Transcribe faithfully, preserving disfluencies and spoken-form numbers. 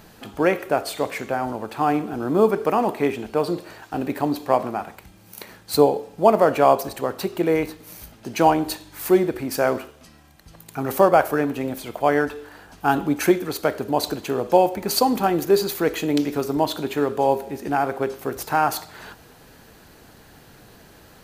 to break that structure down over time and remove it, but on occasion it doesn't and it becomes problematic. So one of our jobs is to articulate the joint, free the piece out and refer back for imaging if it's required, and we treat the respective musculature above, because sometimes this is frictioning because the musculature above is inadequate for its task.